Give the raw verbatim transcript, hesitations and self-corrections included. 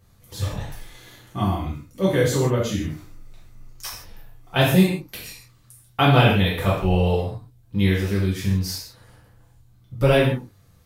So, um, okay. So what about you? I think I might have made a couple New Year's resolutions, but I